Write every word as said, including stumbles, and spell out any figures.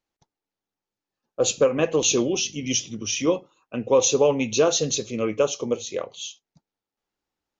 Es permet el seu ús i distribució en qualsevol mitjà sense finalitats comercials.